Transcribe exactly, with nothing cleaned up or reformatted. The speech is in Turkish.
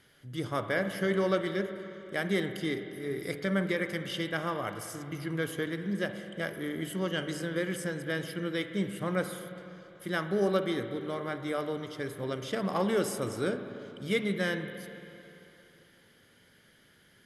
Bir haber şöyle olabilir. Yani diyelim ki e, eklemem gereken bir şey daha vardı. Siz bir cümle söylediniz ya, ya e, Yusuf Hocam izin verirseniz ben şunu da ekleyeyim sonra filan, bu olabilir. Bu normal diyaloğun içerisinde olan bir şey ama alıyor sazı, yeniden